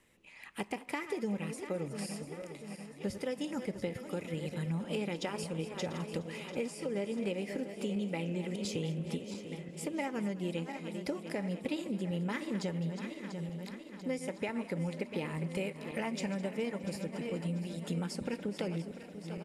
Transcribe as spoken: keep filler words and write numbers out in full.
Attaccati ad un raspo rosso, lo stradino che percorrevano era già soleggiato e il sole rendeva i fruttini belli lucenti. Sembravano dire: toccami, prendimi, mangiami. Noi sappiamo che molte piante lanciano davvero questo tipo di inviti, ma soprattutto agli